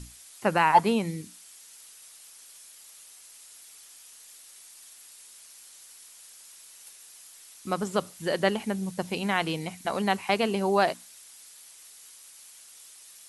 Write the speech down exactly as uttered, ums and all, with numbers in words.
فبعدين ما بالظبط ده اللي احنا متفقين عليه، ان احنا قلنا الحاجة اللي هو